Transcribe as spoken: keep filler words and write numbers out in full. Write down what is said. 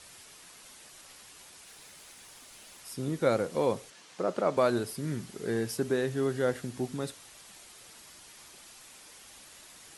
Sim, cara. Ó, para trabalho assim, é, C B R eu já acho um pouco mais